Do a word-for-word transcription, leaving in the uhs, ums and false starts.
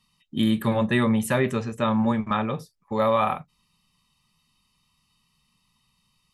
Y como te digo, mis hábitos estaban muy malos. Jugaba